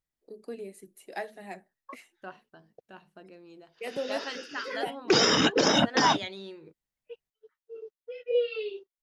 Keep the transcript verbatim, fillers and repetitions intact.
وكل يا ستي ألف هنا. تحفة تحفة جميلة. بجد مش والله عارفة لسه عاملة لهم برضه، بس أنا يعني